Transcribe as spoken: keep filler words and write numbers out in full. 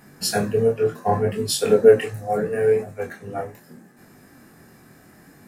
a sentimental comedy celebrating ordinary American life.